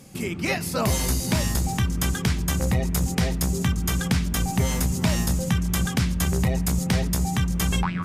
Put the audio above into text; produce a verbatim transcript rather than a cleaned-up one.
Can get some.